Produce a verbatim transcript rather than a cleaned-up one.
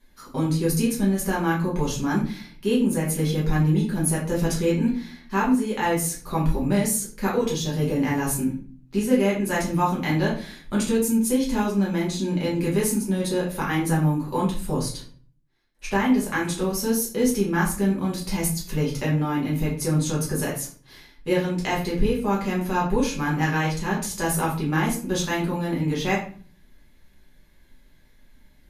und Justizminister Marco Buschmann gegensätzliche Pandemiekonzepte vertreten, haben sie als Kompromiss chaotische Regeln erlassen. Diese gelten seit dem Wochenende und stürzen zigtausende Menschen in Gewissensnöte, Vereinsamung und Frust. Stein des Anstoßes ist die Masken- und Testpflicht im neuen Infektionsschutzgesetz. Während F D P-Vorkämpfer Buschmann erreicht hat, dass auf die meisten Beschränkungen in Geschäften